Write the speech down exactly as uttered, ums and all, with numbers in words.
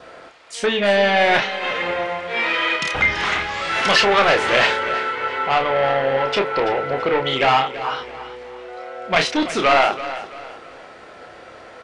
ついねまあしょうがないですね。あのー、ちょっと目論見みがまあ一つは